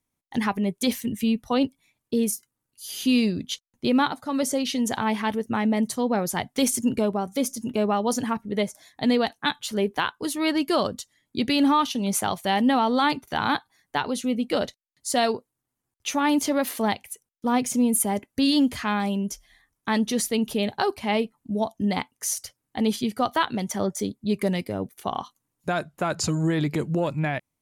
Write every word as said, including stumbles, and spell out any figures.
and having a different viewpoint is huge. The amount of conversations that I had with my mentor where I was like, this didn't go well, this didn't go well, I wasn't happy with this. And they went, actually, that was really good. You're being harsh on yourself there. No, I liked that. That was really good. So trying to reflect, like Simeon said, being kind and just thinking, okay, what next? And if you've got that mentality, you're going to go far. That That's a really good what next.